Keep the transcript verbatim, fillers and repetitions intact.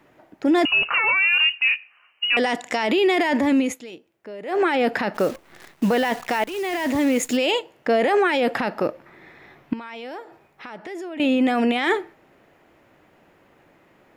तुना बलात्कारी नराधमिसले कर माय खाक, बलात्कारी नराधमिसले कर माय खाक. माय हात जोडी नवण्या